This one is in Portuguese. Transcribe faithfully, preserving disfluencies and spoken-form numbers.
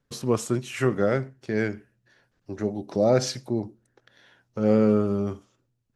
gosto bastante de jogar, que é um jogo clássico. Ah,